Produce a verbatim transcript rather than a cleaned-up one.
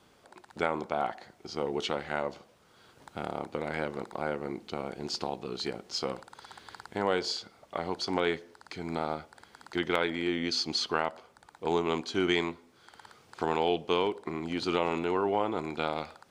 down the back, so which I have, uh, but I haven't I haven't uh, installed those yet. So, anyways, I hope somebody can uh, get a good idea. Use some scrap aluminum tubing from an old boat and use it on a newer one, and uh,